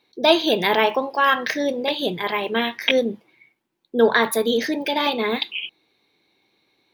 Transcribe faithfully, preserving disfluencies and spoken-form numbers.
ได้เห็นอะไรกว้างๆขึ้นได้เห็นอะไรมากขึ้นหนูอาจจะดีขึ้นก็ได้นะ